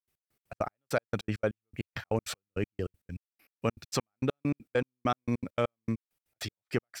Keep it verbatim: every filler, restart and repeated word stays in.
Also einerseits natürlich, weil ich wirklich grauenvoll neugierig bin. Und zum anderen, wenn man, ähm, als ich aufgewachsen